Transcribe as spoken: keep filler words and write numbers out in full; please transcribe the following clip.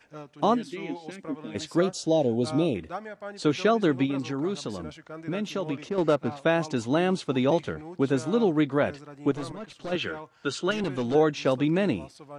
On a great slaughter was made. So shall there be in Jerusalem. Men shall be killed up as fast as lambs for the altar, with as little regret, with as much pleasure. The slain of the Lord shall be many.